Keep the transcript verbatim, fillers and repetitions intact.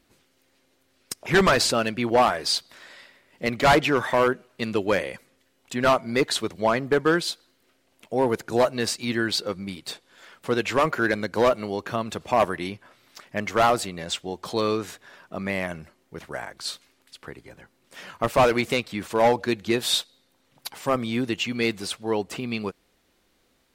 Hear, my son, and be wise, and guide your heart in the way. Do not mix with winebibbers or with gluttonous eaters of meat, for the drunkard and the glutton will come to poverty, and drowsiness will clothe a man with rags. Let's pray together. Our Father, we thank you for all good gifts from you, that you made this world teeming with